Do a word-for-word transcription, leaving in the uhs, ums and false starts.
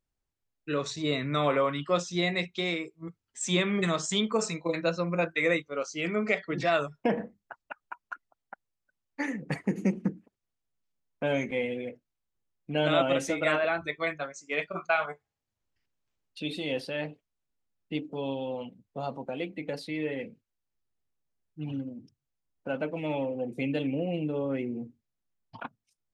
Los cien no, lo único cien es que cien menos cinco cincuenta sombras de Grey, pero cien nunca he escuchado. Ok. No, No, no, pero eso sigue trata. adelante, cuéntame, si quieres contarme. Sí, sí, ese es tipo pues, apocalíptica, así de. mm, trata como del fin del mundo y